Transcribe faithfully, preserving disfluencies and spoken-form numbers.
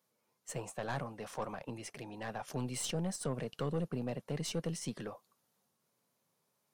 Se instalaron de forma indiscriminada fundiciones sobre todo el primer tercio del siglo.